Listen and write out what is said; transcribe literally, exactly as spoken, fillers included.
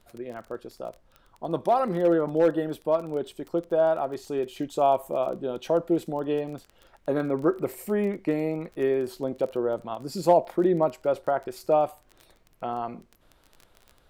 for the in-app purchase stuff. On the bottom here, we have a More Games button, which if you click that, obviously it shoots off uh, you know, Chartboost, More Games, and then the, the free game is linked up to RevMob. This is all pretty much best practice stuff. Um,